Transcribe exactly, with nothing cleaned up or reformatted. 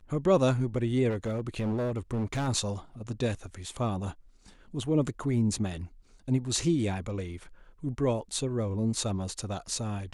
Her brother, who but a year ago became Lord of Brum Castle at the death of his father, was one of the Queen's men, and it was he, I believe, who brought Sir Roland Somers to that side.